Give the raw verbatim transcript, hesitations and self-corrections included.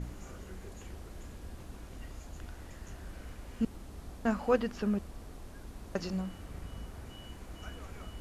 находится Мадина?